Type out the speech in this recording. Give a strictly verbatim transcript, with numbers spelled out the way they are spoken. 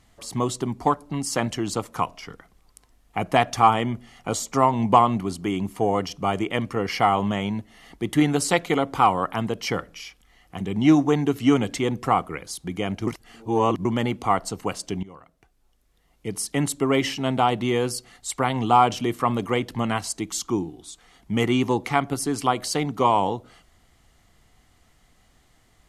most important centers of culture. At that time, a strong bond was being forged by the Emperor Charlemagne between the secular power and the Church, and a new wind of unity and progress began to rule many parts of Western Europe. Its inspiration and ideas sprang largely from the great monastic schools, medieval campuses like Saint Gall,